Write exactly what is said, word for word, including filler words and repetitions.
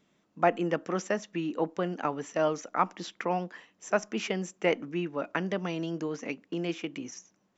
But in the process we opened ourselves up to strong suspicions that we were undermining those initiatives